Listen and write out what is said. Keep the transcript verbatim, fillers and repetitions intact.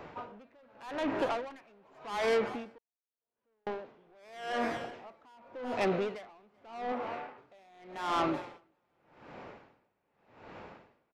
because I like to, I want to inspire people to wear a costume and be their own self, and um,